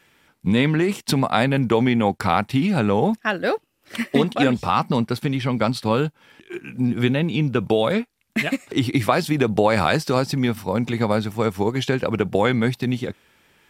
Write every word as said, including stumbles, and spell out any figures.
Nämlich zum einen Domino Kati, hallo. Hallo. Und ihren Partner, und das finde ich schon ganz toll, wir nennen ihn The Boy. Ja. Ich, ich weiß, wie The Boy heißt, du hast ihn mir freundlicherweise vorher vorgestellt, aber The Boy möchte nicht